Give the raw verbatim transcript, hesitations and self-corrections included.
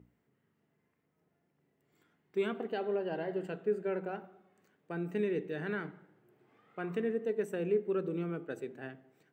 तो यहाँ पर क्या बोला जा रहा है, जो छत्तीसगढ़ का पंथी नृत्य है ना, पंथी नृत्य की शैली पूरा दुनिया में प्रसिद्ध है।